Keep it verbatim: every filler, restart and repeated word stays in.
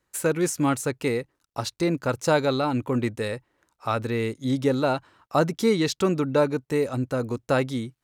service ಮಾಡ್ಸಕ್ಕೆ ಅಷ್ಟೇನ್ ಖರ್ಚಾಗಲ್ಲ ಅನ್ಕೊಂಡಿದ್ದೆ, ಆದ್ರೆ ಈಗೆಲ್ಲ ಅದ್ಕೇ ಎಷ್ಟೊಂದ್ ದುಡ್ಡಾಗತ್ತೆ ಅಂತ ಗೊತ್ತಾಗಿ